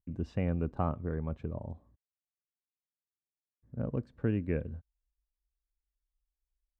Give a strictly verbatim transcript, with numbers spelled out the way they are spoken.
to sand the top very much at all. That looks pretty good.